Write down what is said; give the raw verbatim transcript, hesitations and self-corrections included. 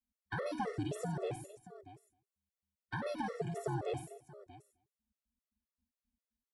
雨が降りそうです。雨が降りそうです。